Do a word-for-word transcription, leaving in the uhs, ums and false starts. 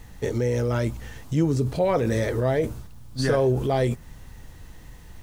And man, like, you was a part of that, right? Yeah. So, like,